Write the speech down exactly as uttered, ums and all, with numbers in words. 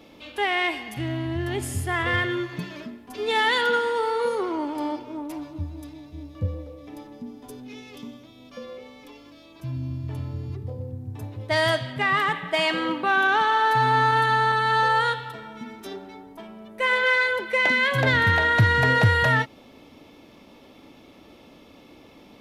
teh gesan nyalu teka tembok kalang-kalang